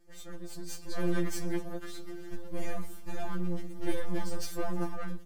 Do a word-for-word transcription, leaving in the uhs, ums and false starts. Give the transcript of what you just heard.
Services, Legacy Networks. We have um, databases from